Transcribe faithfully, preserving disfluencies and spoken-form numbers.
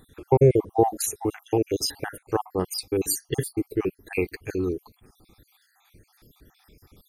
The goal of books would always have problems with if you could take a look.